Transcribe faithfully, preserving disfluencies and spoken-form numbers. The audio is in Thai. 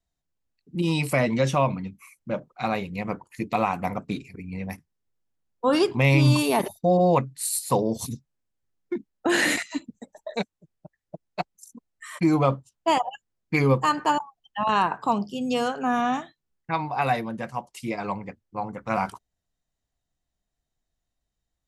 นี่แฟนก็ชอบเหมือนกันแบบอะไรอย่างเงี้ยแบบคือตลาดบางกะปิอะไรอย่างเงี้ยใช่ไหมอุ้ยพี่แม่งอยากจะ โคตรโศกคือแบบแต่คือแบบตามตลาดอ่ะของกินเยอะนะทำอะไรมันจะท็อปเทียร์ลองจากลองจากตลาด